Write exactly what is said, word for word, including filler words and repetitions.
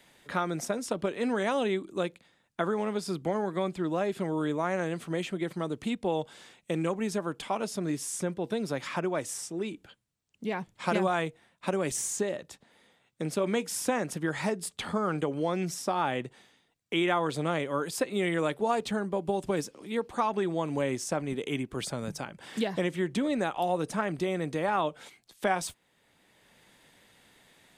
common sense stuff. But in reality, like, every one of us is born, we're going through life, and we're relying on information we get from other people, and nobody's ever taught us some of these simple things, like, how do I sleep? Yeah. How yeah. do I how do I sit? And so it makes sense if your head's turned to one side eight hours a night, or you know, you're like, well, I turn both ways. You're probably one way seventy to eighty percent of the time. Yeah. And if you're doing that all the time, day in and day out, fast